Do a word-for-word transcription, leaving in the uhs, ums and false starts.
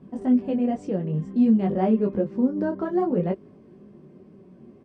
pasan generaciones y un arraigo profundo con la abuela.